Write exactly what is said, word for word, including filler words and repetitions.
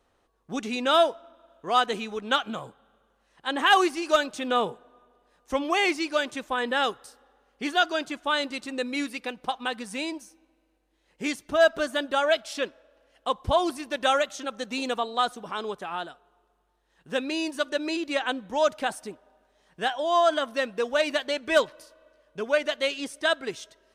Would he know? Rather, he would not know. And how is he going to know? From where is he going to find out? He's not going to find it in the music and pop magazines. His purpose and direction opposes the direction of the deen of Allah subhanahu wa ta'ala. The means of the media and broadcasting, that all of them, the way that they built, the way that they established,